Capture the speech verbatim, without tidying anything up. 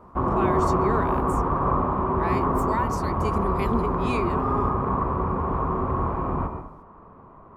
pliers to your eyes, right? Before I start digging around in you.